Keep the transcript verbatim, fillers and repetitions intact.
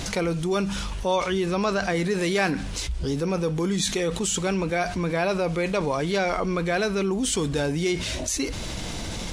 kala duwan oo ciidamada ay ridayaan. ciidamada booliiska ee ku sugan magaalada Baydhabo ayaa magaalada lagu soo daadiyay si